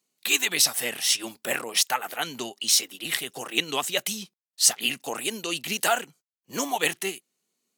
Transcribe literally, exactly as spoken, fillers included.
¿Qué debes hacer si un perro está ladrando y se dirige corriendo hacia ti? Salir corriendo y gritar. No moverte